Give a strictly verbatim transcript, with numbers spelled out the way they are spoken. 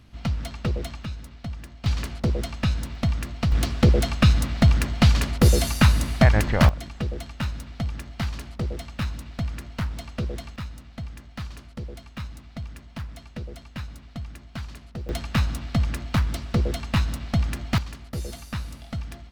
Energize.